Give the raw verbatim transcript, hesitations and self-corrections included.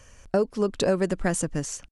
Oak looked over the precipice.